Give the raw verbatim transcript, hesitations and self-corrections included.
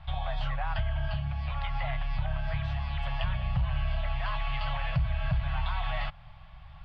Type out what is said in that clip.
Pull that shit out of you. Get that motivation to knock it and not get rid of it.